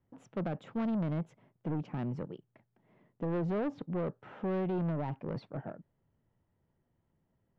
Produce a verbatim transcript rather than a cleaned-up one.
for about twenty minutes, three times a week. The results were pretty miraculous for her.